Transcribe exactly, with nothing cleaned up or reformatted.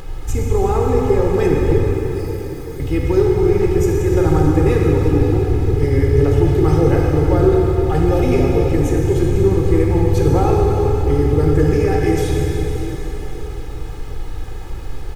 Es improbable que aumente, que puede ocurrir es que se tiendan a mantener los flujos eh, de las últimas horas, lo cual ayudaría, porque en cierto sentido lo que hemos observado eh, durante el día es